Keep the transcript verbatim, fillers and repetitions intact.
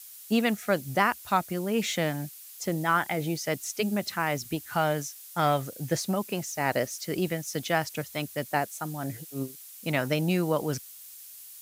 even for that population to not, as you said, stigmatize because of the smoking status, to even suggest or think that that's someone who, you know, they knew what was